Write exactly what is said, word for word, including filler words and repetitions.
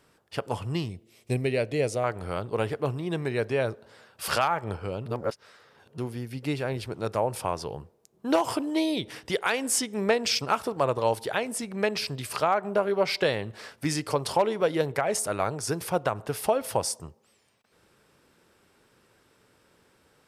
Ich habe noch nie einen Milliardär sagen hören, oder ich habe noch nie einen Milliardär fragen hören, du, wie, wie gehe ich eigentlich mit einer Downphase um? Noch nie! Die einzigen Menschen, achtet mal darauf, die einzigen Menschen, die Fragen darüber stellen, wie sie Kontrolle über ihren Geist erlangen, sind verdammte Vollpfosten.